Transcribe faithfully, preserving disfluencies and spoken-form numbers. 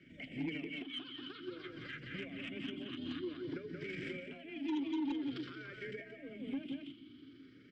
You know, you are miserable. You are no good. How did you do that?